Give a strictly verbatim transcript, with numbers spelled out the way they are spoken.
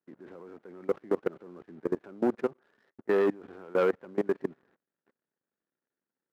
y desarrollos tecnológicos que a nosotros nos interesan mucho, que a ellos a la vez también les